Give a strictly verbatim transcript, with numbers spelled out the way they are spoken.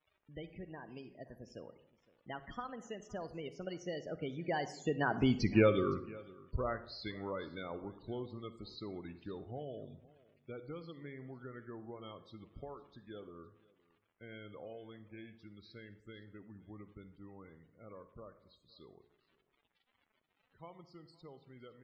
they could not meet at the facility. Now, common sense tells me if somebody says, okay, you guys should not be together, practicing right now, we're closing the facility, go home, that doesn't mean we're going to go run out to the park together and all engage in the same thing that we would have been doing at our practice facility. Common sense tells me that